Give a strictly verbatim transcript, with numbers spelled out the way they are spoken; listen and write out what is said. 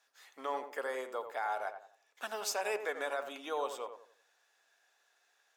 Non credo, cara, ma non sarebbe meraviglioso?